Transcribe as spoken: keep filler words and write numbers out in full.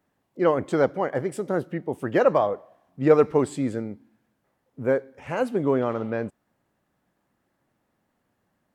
you know, and to that point, I think sometimes people forget about the other postseason that has been going on in the men's